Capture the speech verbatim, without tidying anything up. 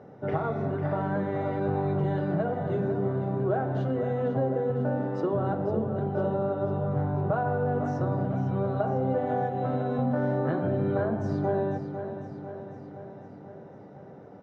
Positive mind can help you actually live it. So I opened up by let some light in, and that's where